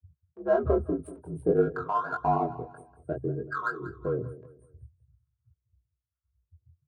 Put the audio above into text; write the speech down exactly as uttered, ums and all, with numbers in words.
Examples we can consider common objects, such as a tree, for instance.